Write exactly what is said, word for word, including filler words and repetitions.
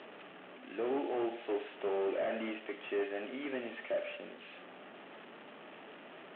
Lowe also stole Andy's pictures and even his captions.